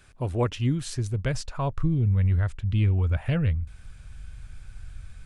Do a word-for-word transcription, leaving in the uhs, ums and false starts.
Of what use is the best harpoon when you have to deal with a herring?